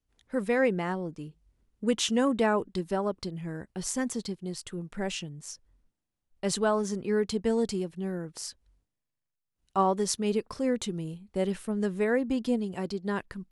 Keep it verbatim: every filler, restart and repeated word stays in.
Her very malady, which no doubt developed in her a sensitiveness to impressions, as well as an irritability of nerves. All this made it clear to me that if from the very beginning I did not completely